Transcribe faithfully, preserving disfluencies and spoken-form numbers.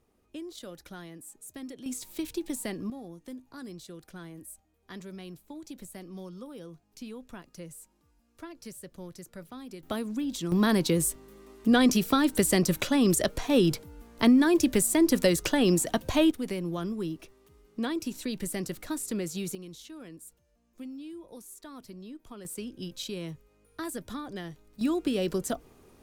Insured clients spend at least fifty percent more than uninsured clients and remain forty percent more loyal to your practice. Practice support is provided by regional managers. ninety-five percent of claims are paid, and ninety percent of those claims are paid within one week. ninety-three percent of customers using insurance renew or start a new policy each year. As a partner, you'll be able to